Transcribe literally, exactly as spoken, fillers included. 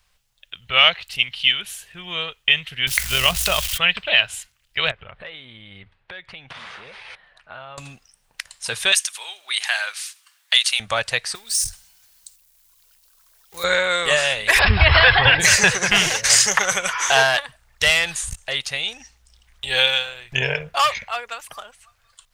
Burke Team Q's, who will introduce the roster of twenty-two players. Go ahead, Burke. Hey, Burke Team Q's here. Um, so first of all, we have eighteen Bitexels. Whoa! Yay! uh, Dan's eighteen. Yay! Yeah. Oh, oh, that was close.